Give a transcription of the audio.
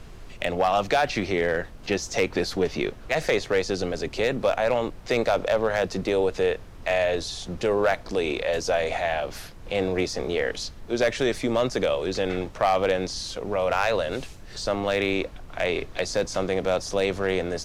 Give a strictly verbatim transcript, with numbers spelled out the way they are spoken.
And while I've got you here, just take this with you. I faced racism as a kid, but I don't think I've ever had to deal with it as directly as I have in recent years. It was actually a few months ago. It was in Providence, Rhode Island. Some lady, I, I said something about slavery, and this